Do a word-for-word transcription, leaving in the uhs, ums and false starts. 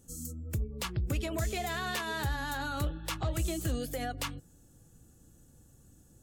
We can work it out, or we can two-step.